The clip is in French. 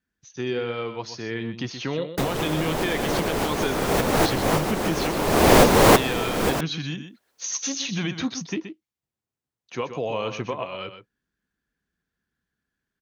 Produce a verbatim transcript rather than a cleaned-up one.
C'est euh, bon, c'est une question. Moi, je l'ai numérotée la question quatre-vingt-seize. J'ai fait beaucoup de questions. Et, euh, et je me suis dit, si tu devais tout quitter, tu vois, pour, euh, je sais pas, euh,